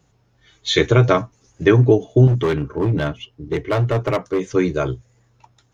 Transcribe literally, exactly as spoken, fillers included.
Se trata de un conjunto en ruinas de planta trapezoidal.